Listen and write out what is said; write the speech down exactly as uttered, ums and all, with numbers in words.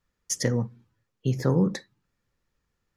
Still, he thought.